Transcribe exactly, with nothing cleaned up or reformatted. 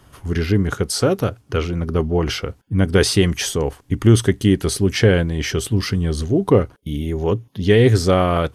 в режиме хедсета, даже иногда больше, иногда семь часов, и плюс какие-то случайные еще слушания звука, и вот я их за